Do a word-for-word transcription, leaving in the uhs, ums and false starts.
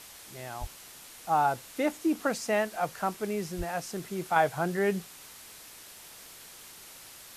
now. Uh, fifty percent of companies in the S and P five hundred